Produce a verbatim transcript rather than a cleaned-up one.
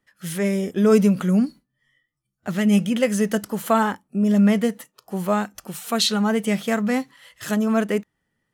ולא יודעים כלום, אבל אני אגיד לך, זו הייתה תקופה מלמדת, תקופה, תקופה שלמדתי הכי הרבה, איך אני אומרת,